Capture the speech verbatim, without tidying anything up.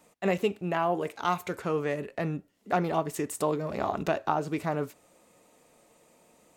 And I think now, like, after COVID, and I mean, obviously it's still going on, but as we kind of